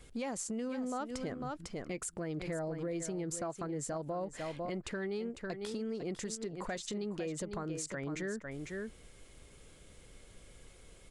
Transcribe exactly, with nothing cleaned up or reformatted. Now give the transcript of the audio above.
Yes, knew yes, and loved knew him, and loved him, exclaimed Harold, exclaimed raising Harold, himself raising on his elbow, on his elbow and turning, and turning a keenly a interested, keenly questioning, questioning gaze upon the stranger. Upon the stranger.